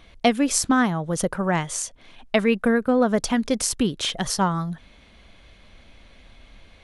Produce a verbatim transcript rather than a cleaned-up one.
Every smile was a caress, every gurgle of attempted speech a song.